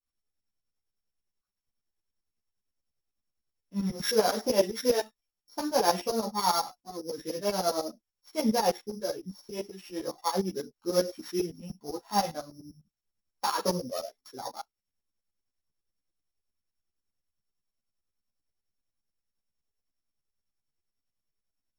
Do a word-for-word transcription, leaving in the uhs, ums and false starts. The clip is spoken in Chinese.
嗯，是的，而且就是相对来说的话，呃，我觉得现在出的一些就是华语的歌，其实已经不太能打动我了，知道吧？